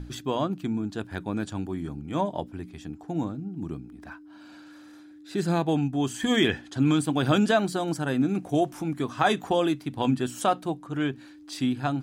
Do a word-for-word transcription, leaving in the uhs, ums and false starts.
오십 원, 긴 문자 백 원의 정보 이용료, 어플리케이션 콩은 무료입니다. 시사본부 수요일 전문성과 현장성 살아있는 고품격 하이 퀄리티 범죄 수사 토크를 지향